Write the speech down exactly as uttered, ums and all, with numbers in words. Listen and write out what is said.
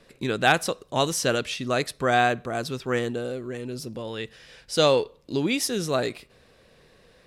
You know, that's all the setup. She likes Brad. Brad's with Randa. Randa's the bully. So Luis is like,